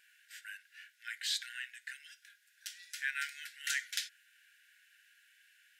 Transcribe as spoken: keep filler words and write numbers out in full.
friend Mike Stein to come up, and I want Mike...